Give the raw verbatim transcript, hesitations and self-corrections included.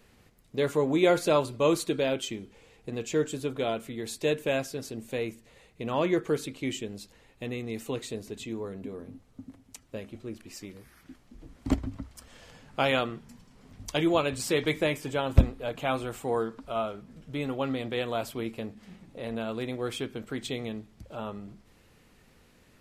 Therefore we ourselves boast about you in the churches of God for your steadfastness and faith in all your persecutions and in the afflictions that you are enduring. Thank you. Please be seated. I um I do want to just say a big thanks to Jonathan uh, Kauser for uh, being a one-man band last week and and uh, leading worship and preaching and um,